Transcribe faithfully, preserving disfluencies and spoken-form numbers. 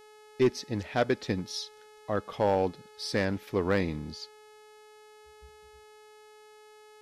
Its inhabitants are called Saint-Florains.